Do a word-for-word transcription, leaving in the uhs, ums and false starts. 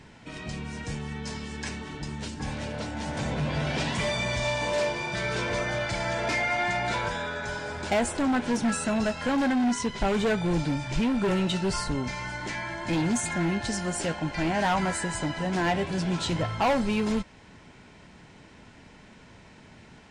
Esta é uma transmissão da Câmara Municipal de Agudo, Rio Grande do Sul. Em instantes você acompanhará uma sessão plenária transmitida ao vivo